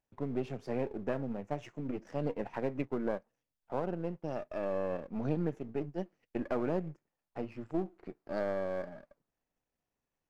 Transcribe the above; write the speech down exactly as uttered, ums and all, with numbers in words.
يكون بيشرب سجاير قدامه، ما ينفعش يكون بيتخانق، الحاجات دي كلها. حوار ان انت آه مهم في البيت ده، الاولاد هيشوفوك آه